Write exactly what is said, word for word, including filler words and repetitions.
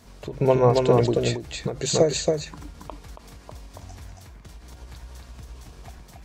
Тут можно что-нибудь написать.